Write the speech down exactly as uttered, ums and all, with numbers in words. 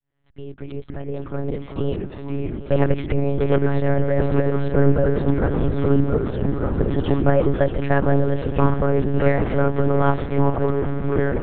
Speed produced by the unlimited steam. They have experience in either on railroads, steamboats, and running steamboats, such as light and like the traveling of the city, and their economic velocity.